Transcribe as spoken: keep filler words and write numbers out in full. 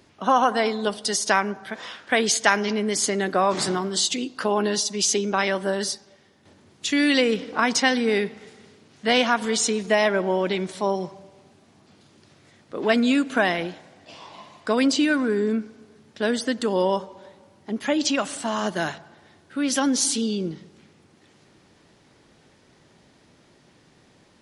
Oh, they love to stand, pray standing in the synagogues and on the street corners to be seen by others. Truly, I tell you, they have received their reward in full. But when you pray, go into your room, close the door, and pray to your Father, who is unseen.